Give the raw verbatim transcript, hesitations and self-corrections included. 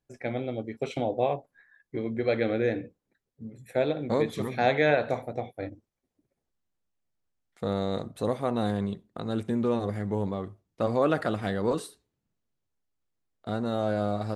كمان لما بيخشوا مع بعض بيبقى بيبقى جمدان. فعلا اه بتشوف بصراحة. حاجة تحفة تحفة يعني. فبصراحة انا يعني انا الاتنين دول انا بحبهم قوي. طب هقول لك على حاجة، بص، انا